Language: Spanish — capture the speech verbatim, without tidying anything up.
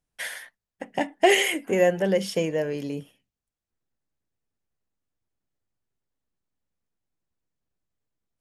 Tirándole shade a Billy.